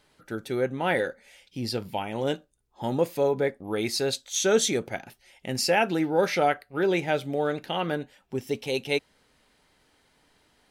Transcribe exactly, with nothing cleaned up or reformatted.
to admire. He's a violent, homophobic, racist sociopath. And sadly, Rorschach really has more in common with the K K K.